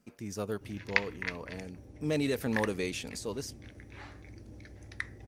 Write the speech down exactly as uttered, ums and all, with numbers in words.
these other people, you know, and many different motivations. So this